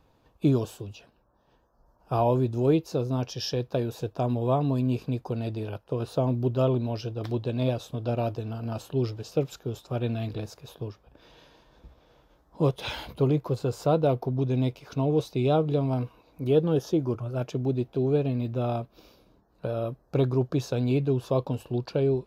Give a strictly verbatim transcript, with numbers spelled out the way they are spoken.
i osuđen. A ovi dvojica, znači, šetaju se tamo vamo i njih niko ne dira. To je samo budali može da bude nejasno da rade na, na službe srpske, u stvari na engleske službe. Od toliko za sada, ako bude nekih novosti, javljam vam. Jedno je sigurno, znači budite uvereni da e, pregrupisanje ide u svakom slučaju